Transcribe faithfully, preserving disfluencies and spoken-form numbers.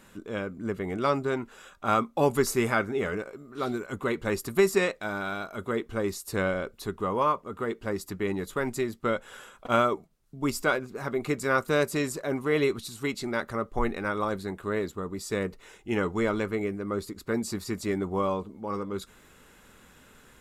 uh, living in London. Um, obviously had, you know, London, a great place to visit, uh, a great place to, to grow up, a great place to be in your twenties. But uh, we started having kids in our thirties, and really it was just reaching that kind of point in our lives and careers where we said, you know, we are living in the most expensive city in the world, one of the most